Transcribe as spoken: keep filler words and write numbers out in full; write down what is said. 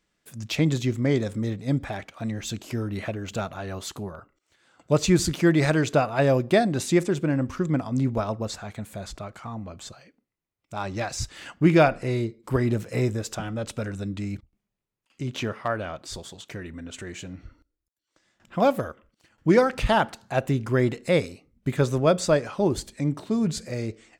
the changes you've made have made an impact on your security headers dot i o score. Let's use security headers dot i o again to see if there's been an improvement on the wild west hack and fest dot com website. Ah, yes, we got a grade of A this time. That's better than D. Eat your heart out, Social Security Administration. However, we are capped at the grade A because the website host includes a